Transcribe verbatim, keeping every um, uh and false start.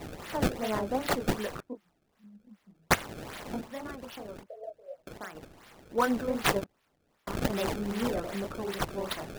Currently, I wanted to look for, and then I beheld the level of sight, one glimpse of after making me kneel in the coldest water.